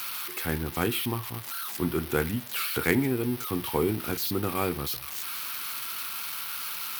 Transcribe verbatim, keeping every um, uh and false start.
keine Weichmacher und unterliegt strengeren Kontrollen als Mineralwasser.